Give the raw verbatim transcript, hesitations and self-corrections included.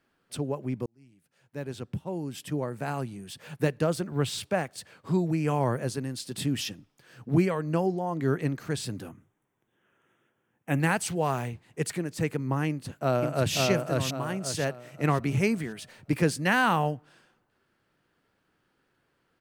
to what we believe, that is opposed to our values, that doesn't respect who we are as an institution. We are no longer in Christendom. And that's why it's going to take a mind, uh, a shift uh, in our uh, mindset, uh, in our behaviors. Because now